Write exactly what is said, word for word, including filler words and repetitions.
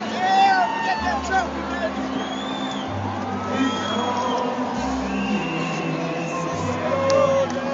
Yeah, get that trophy, man.